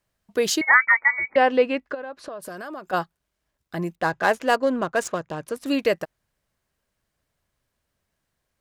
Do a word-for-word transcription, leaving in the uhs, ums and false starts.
अपेशी विचार लेगीत करप सोंसना म्हाका आनी ताकाच लागून म्हाका स्वताचोच वीट येता.